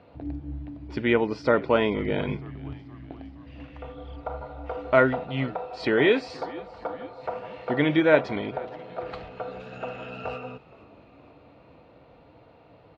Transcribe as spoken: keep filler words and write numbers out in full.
to be able to start playing again. Are you serious? You're gonna do that to me?